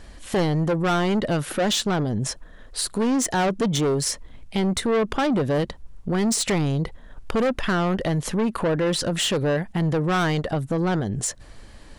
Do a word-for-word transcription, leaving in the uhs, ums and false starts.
Thin the rind of fresh lemons, squeeze out the juice, and to a pint of it, when strained, put a pound and three quarters of sugar and the rind of the lemons.